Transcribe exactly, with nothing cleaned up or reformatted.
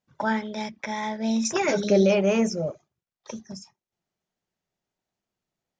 Cuando acabes... Tienes que leer eso. ¿Qué cosa?